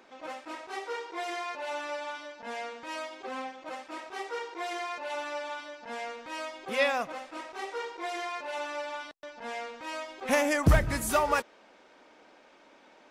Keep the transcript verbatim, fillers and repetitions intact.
Yeah. And hit records on my